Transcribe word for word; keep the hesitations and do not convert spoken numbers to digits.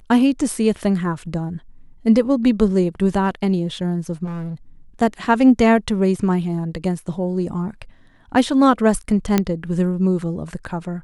I hate to see a thing half done, and it will be believed without any assurance of mine, that having dared to raise my hand against the Holy Ark, I shall not rest contented with the removal of the cover,